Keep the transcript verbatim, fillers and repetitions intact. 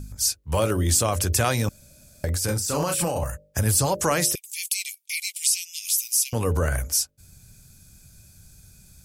buttery soft Italian legs, and so much more. And it's all priced at fifty to eighty percent less than similar brands.